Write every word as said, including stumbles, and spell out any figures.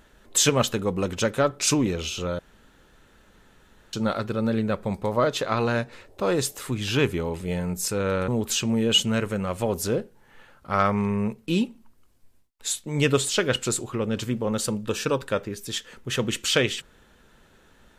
Trzymasz tego blackjacka, czujesz, że zaczyna adrenalina pompować, ale to jest twój żywioł, więc utrzymujesz nerwy na wodzy um, i nie dostrzegasz przez uchylone drzwi, bo one są do środka, ty jesteś, musiałbyś przejść